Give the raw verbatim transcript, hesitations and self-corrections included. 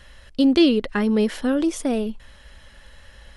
Indeed, I may fairly say